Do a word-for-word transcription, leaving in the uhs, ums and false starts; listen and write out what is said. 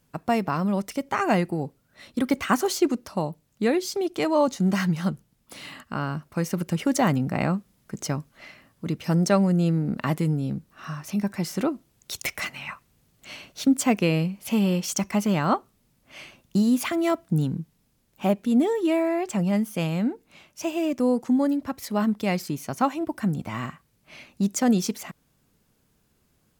아빠의 마음을 어떻게 딱 알고 이렇게 다섯 시부터 열심히 깨워준다면 아, 벌써부터 효자 아닌가요? 그렇죠? 우리 변정우님 아드님 아, 생각할수록 기특하네요. 힘차게 새해 시작하세요. 이상엽님, 해피 뉴 이어 정현쌤. 새해에도 굿모닝 팝스와 함께 할 수 있어서 행복합니다. 이천이십삼